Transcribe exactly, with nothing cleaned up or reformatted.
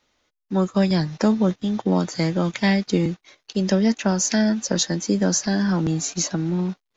每個人都會經過這個階段，見到一座山就想知道山後面是什麼